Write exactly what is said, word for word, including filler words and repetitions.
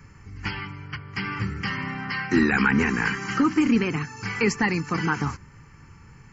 La mañana. COPE Rivera. Estar informado.